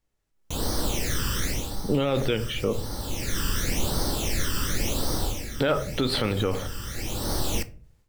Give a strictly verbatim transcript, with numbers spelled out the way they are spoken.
Ja, denke ich auch. Ja, das finde ich auch.